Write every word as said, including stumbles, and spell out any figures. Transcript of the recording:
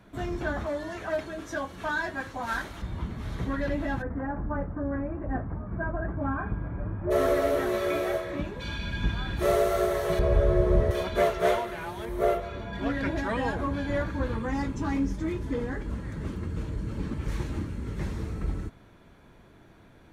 Things are only open till five o'clock. We're going to have a gaslight parade at seven o'clock. We're going to have dancing. What control, Alex? What control? We're going to have that over there for the Ragtime Street Fair.